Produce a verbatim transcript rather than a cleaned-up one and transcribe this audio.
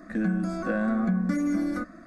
Cause down